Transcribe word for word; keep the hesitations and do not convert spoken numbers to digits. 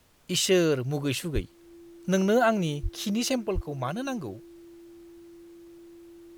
इसोर मुगै-सुगै! नोंनो आंनि खिनि सेम्पोलखौ मानो नांगौ?